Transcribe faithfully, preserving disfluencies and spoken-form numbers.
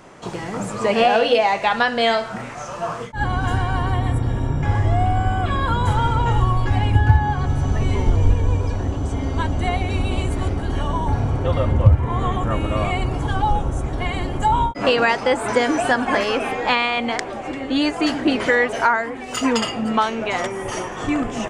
He does? He's like, oh yeah, I got my milk. Okay, we're at this dim sum place and these sea creatures are humongous. Huge.